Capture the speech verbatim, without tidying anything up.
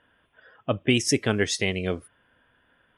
a basic understanding of